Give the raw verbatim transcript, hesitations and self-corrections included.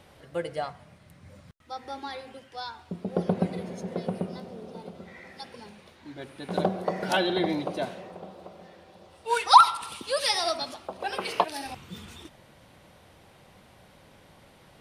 बढ़ जा बाबा मारी डुप्पा वो बड़े सिस्टर ना करो ना कमा बेटे तेरा खा जलेगी नीचा ओए क्यों कह दो बाबा मैंने किस तरह मैंने